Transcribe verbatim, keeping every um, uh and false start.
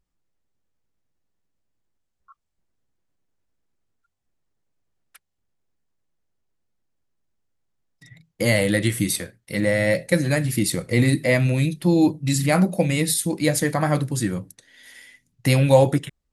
É, ele é difícil. Ele é. Quer dizer, não é difícil. Ele é muito desviar no começo e acertar o mais rápido possível. Tem um golpe que